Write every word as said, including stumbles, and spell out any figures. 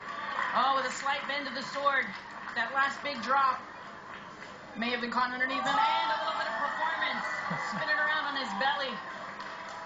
Oh, with a slight bend of the sword. That last big drop may have been caught underneath him, and a little bit of performance. Spinning around on his belly.